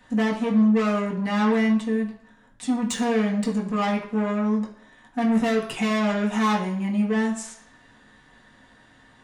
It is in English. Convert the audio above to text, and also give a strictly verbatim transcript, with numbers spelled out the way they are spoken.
that hidden road now entered, to return to the bright world, and without care of having any rest.